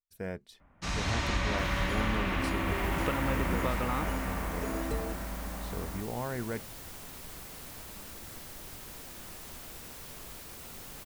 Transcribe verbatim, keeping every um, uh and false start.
that they have to collect one million signatures. இப்போ நம்ம எடுத்து பார்க்கலாம். So if you are a red